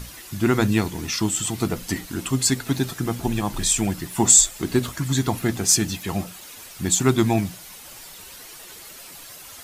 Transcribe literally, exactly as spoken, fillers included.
de la manière dont les choses se sont adaptées. Le truc c'est que peut-être que ma première impression était fausse, peut-être que vous êtes en fait assez différents, mais cela demande